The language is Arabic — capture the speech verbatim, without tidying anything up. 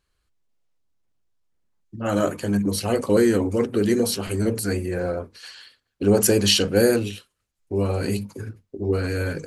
لا لا، كانت مسرحية قوية. وبرضه ليه مسرحيات زي آه، الواد سيد الشغال، وإيه،